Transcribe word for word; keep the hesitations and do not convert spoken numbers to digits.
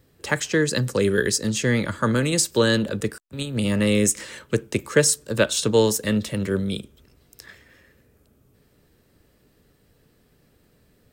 textures and flavors, ensuring a harmonious blend of the creamy mayonnaise with the crisp vegetables and tender meat.